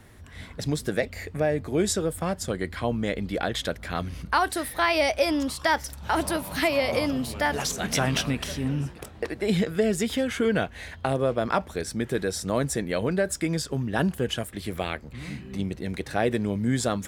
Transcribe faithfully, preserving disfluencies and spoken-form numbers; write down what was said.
Es musste weg, weil größere Fahrzeuge kaum mehr in die Altstadt kamen. Autofreie Innenstadt, autofreie oh, Innenstadt. Lass mal sein, Schneckchen. Wäre sicher schöner. Aber beim Abriss Mitte des neunzehnten Jahrhunderts ging es um landwirtschaftliche Wagen, die mit ihrem Getreide nur mühsam